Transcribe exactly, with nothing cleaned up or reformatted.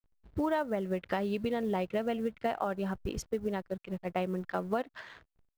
पूरा वेलवेट का है, ये भी ना लाइक्रा वेलवेट का है और यहाँ पे इस पे भी ना करके रखा डायमंड का वर्क।